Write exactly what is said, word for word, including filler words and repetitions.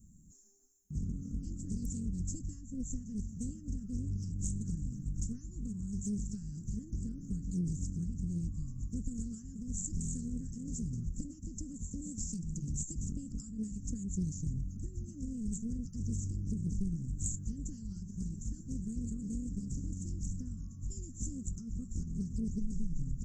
Introducing the two thousand seven B M W X three. Travel the roads in style and comfort in this great vehicle with a reliable six-cylinder engine connected to a smooth shifting six-speed automatic transmission. Premium wheels lend a distinctive appearance. Anti-lock brakes help you bring your vehicle to a safe stop. Heated seats offer comfort in cold weather.